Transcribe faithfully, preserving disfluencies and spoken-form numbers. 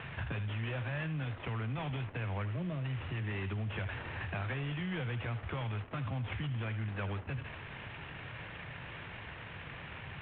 du R N sur le nord de Sèvres. Jean-Marie Siévé est donc réélu avec un score de cinquante-huit virgule zéro sept.